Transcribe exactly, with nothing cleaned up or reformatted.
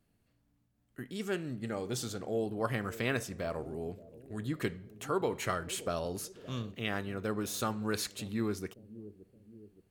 Or even, you know, this is an old Warhammer Fantasy battle rule where you could turbocharge spells, mm. and, you know, there was some risk to you as the